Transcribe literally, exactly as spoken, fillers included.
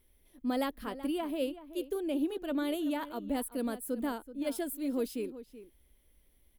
मला खात्री आहे की तू नेहमीप्रमाणे या अभ्यासक्रमात सुद्धा यशस्वी होशील.